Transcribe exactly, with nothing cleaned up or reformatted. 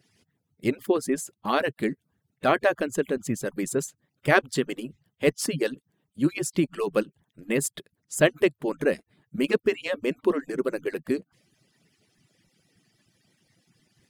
Infosys, Oracle, Tata consultancy services, Capgemini, HCL, UST global, next, Suntek போன்ற மிகப்பெரிய மென்பொருள் நிறுவனங்களுக்கு